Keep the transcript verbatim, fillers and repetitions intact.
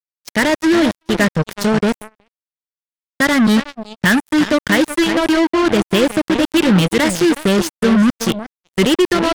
力強い引きが特徴です。さらに、淡水と海水の両方で生息できる珍しい性質を持ち、釣り人の